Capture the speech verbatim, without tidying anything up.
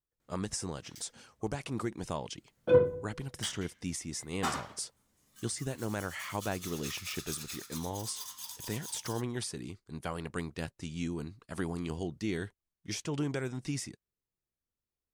On Myths and Legends, we're back in Greek mythology, wrapping up the story of Theseus and the Amazons. You'll see that no matter how bad your relationship is with your in-laws, if they aren't storming your city and vowing to bring death to you and everyone you hold dear, you're still doing better than Theseus.